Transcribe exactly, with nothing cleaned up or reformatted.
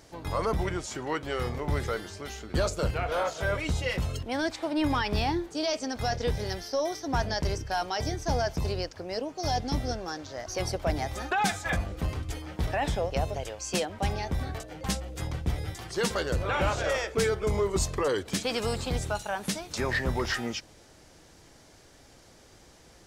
Она будет сегодня, ну вы сами слышали. Ясно? Да, да, шеф. Минуточку внимания. Телятина по трюфельным соусом, одна треска эм один, салат с креветками и рукколой, одно блан-манже. Всем все понятно? Да, шеф. Хорошо, я повторю. Всем понятно? Всем понятно? Да, шеф. Ну, я думаю, вы справитесь. Федя, вы учились во Франции? Делать мне больше нечего.